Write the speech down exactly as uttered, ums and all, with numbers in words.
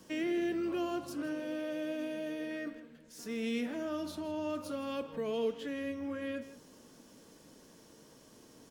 In God's name, see hell's hordes approaching with